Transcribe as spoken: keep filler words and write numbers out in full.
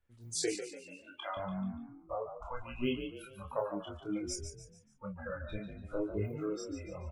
Safety down about twenty meters from according to police when her attendant fell dangerously ill.